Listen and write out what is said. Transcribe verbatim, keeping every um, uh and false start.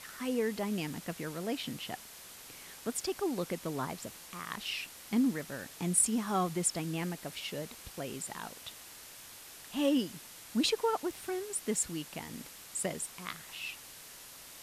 entire dynamic of your relationship. Let's take a look at the lives of Ash and River and see how this dynamic of should plays out. "Hey, we should go out with friends this weekend," says Ash.